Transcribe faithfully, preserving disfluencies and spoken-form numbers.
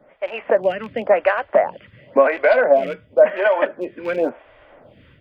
And he said, well, I don't think I got that. Well, he better have it. But, you know, when his